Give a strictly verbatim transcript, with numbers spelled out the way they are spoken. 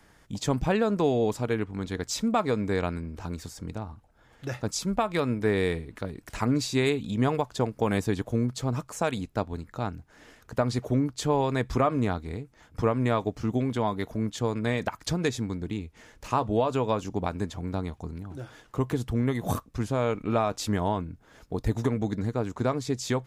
이천팔 년도 사례를 보면 저희가 친박연대라는 당이 있었습니다. 네. 그러니까 친박연대, 그러니까 당시에 이명박 정권에서 이제 공천 학살이 있다 보니까 그 당시 공천에 불합리하게, 불합리하고 불공정하게 공천에 낙천되신 분들이 다 모아져가지고 만든 정당이었거든요. 네. 그렇게 해서 동력이 확 불살라지면 뭐 대구 경북이든 해가지고 그 당시에 지역